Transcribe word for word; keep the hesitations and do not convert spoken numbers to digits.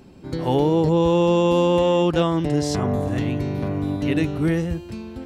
Hold on to something, get a grip.